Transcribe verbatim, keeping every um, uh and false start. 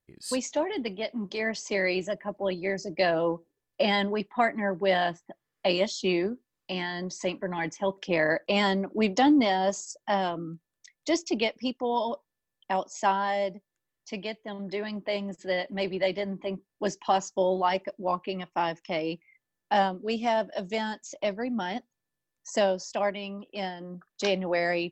We started the Getting Gear series a couple of years ago, and we partner with A S U and Saint Bernard's Healthcare. And we've done this um, just to get people outside, to get them doing things that maybe they didn't think was possible, like walking a five K. Um, we have events every month. So starting in January,